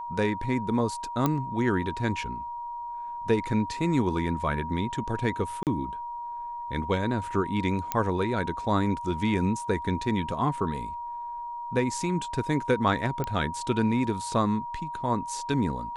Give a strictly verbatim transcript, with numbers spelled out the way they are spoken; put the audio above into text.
They paid the most unwearied attention. They continually invited me to partake of food, and when, after eating heartily, I declined the viands they continued to offer me, they seemed to think that my appetite stood in need of some piquant stimulant.